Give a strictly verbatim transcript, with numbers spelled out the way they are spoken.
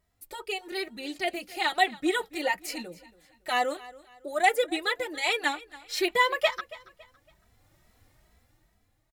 স্বাস্থ্য কেন্দ্রের বিলটা দেখে আমার বিরক্তি লাগছিল, কারণ ওরা যে বীমাটা নেয় না সেটা আমাকে